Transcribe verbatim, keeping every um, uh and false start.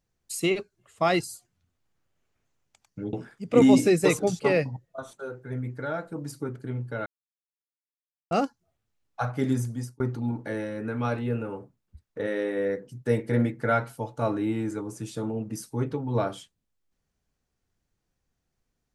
seco que faz. E para E vocês aí, vocês como que é? tomam bolacha creme crack ou biscoito creme crack? Hã? Aqueles biscoito, é, não é Maria, não. É, que tem creme crack Fortaleza, vocês chamam biscoito ou bolacha?